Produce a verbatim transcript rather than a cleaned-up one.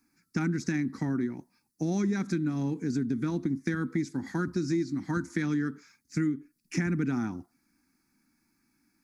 to understand cardio. All you have to know is they're developing therapies for heart disease and heart failure through cannabidiol.